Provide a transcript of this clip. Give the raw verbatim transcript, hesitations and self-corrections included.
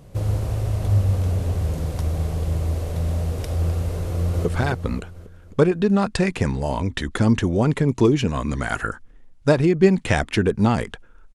have happened, but it did not take him long to come to one conclusion on the matter, that he had been captured at night,